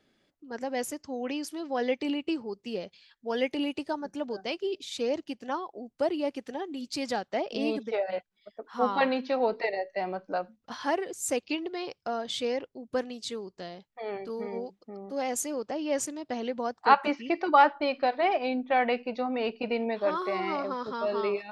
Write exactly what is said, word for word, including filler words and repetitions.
मतलब ऐसे थोड़ी उसमें वॉलेटिलिटी होती है। वॉलेटिलिटी का मतलब अच्छा, होता है कि शेयर कितना ऊपर या कितना नीचे जाता है एक दिन नीचे है, में। मतलब ऊपर हाँ, नीचे होते रहते हैं मतलब। हर सेकंड में अ, शेयर ऊपर नीचे होता है। हम्म हम्म तो हम्म। तो ऐसे होता है, ये ऐसे मैं पहले बहुत आप करती थी। इसकी तो बात नहीं कर रहे इंट्राडे की, जो हम एक ही दिन में हाँ करते हाँ हाँ हैं, हाँ हाँ हाँ, गूगल या